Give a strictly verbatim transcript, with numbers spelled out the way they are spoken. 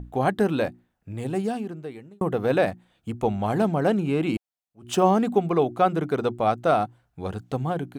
குவார்ட்டர்ல நிலையா இருந்த எண்ணெயோட விலை இப்போ மளமளன்னு ஏறி உச்சாணி கொம்புல உட்கார்ந்திருக்கிறத பார்த்தா வருத்தமா இருக்கு.